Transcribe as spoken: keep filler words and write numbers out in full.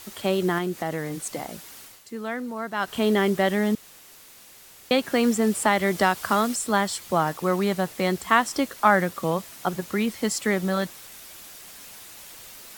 K nine Veterans Day. To learn more about K nine Veterans, claims insider dot com slash blog, where we have a fantastic article of the brief history of military